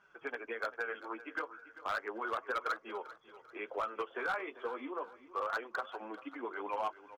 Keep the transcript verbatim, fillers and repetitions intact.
cuestiones que tiene que hacer el municipio para que vuelva a ser atractivo. Eh, cuando se da eso, y uno, hay un caso muy típico que uno va